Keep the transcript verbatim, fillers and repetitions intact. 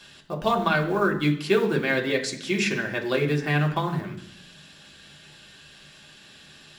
Upon my word, you killed him ere the executioner had laid his hand upon him.